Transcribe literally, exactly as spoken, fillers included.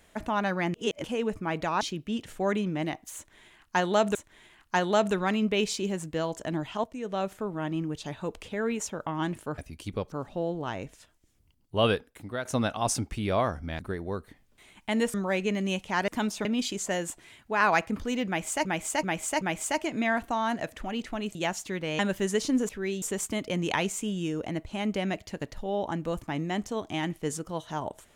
marathon I ran eight K with my daughter. She beat forty minutes. I love the I love the running base she has built and her healthy love for running, which I hope carries her on for Matthew, keep up. her whole life. Love it. Congrats on that awesome P R, Matt. Great work. And this from Reagan in the Academy comes from me. She says, wow, I completed my sec, my sec, my sec, my second marathon of twenty twenty yesterday. I'm a physician's assistant in the I C U, and the pandemic took a toll on both my mental and physical health.